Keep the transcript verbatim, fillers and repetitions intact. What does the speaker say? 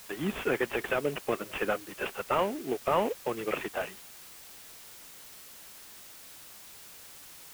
país, aquests exàmens poden ser d'àmbit estatal, local o universitari.